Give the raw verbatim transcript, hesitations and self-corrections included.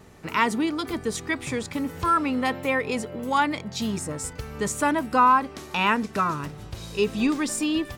As we look at the scriptures confirming that there is one Jesus, the Son of God and God. If you receive,